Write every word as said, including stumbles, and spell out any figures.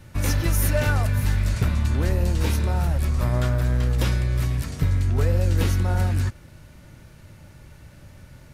Ask yourself, where is my mind? Where is my mind?